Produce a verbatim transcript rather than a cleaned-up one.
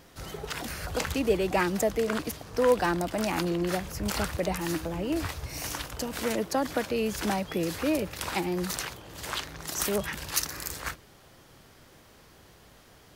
कति धेरै घाम छ त्यही पनि यस्तो घाममा पनि हामी हिँडिरहेको छौँ चटपटे खानुको लागि चटपटे चटपटे is my favourite and so